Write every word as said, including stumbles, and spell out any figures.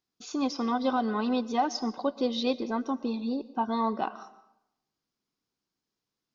La piscine et son environnement immédiat sont protégés des intempéries par un hangar.